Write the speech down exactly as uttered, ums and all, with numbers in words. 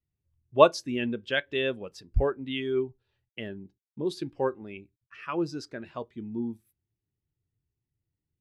What's the end objective? What's important to you? And most importantly, how is this going to help you move